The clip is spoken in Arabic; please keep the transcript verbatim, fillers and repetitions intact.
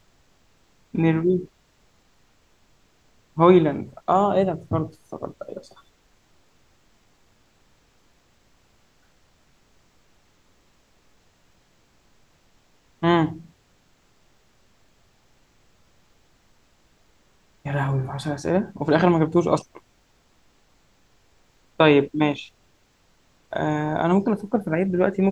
نرويج. هويلاند، اه ايه ده، افتكرت افتكرت، ايوه صح. امم. يا لهوي، عشر اسئله وفي الاخر ما جبتوش اصلا. طيب ماشي. آه انا ممكن افكر في لعيب دلوقتي.